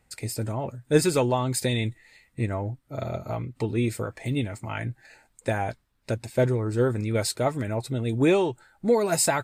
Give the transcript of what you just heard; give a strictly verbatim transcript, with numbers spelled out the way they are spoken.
this case, the dollar. This is a long-standing, you know, uh, um, belief or opinion of mine that that the Federal Reserve and the U S government ultimately will more or less